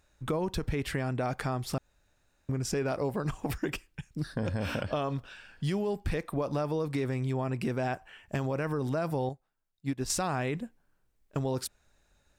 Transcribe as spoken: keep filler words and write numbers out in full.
go to patreon.com slash I'm going to say that over and over again. um, you will pick what level of giving you want to give at, and whatever level you decide, and we'll explain